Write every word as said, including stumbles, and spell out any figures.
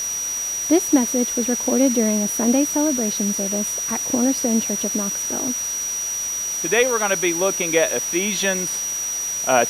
This message was recorded during a Sunday celebration service at Cornerstone Church of Knoxville. Today we're going to be looking at Ephesians uh,